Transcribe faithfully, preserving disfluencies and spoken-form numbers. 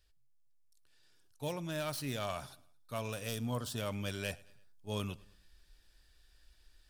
Kolme asiaa Kalle ei morsiammelle voinut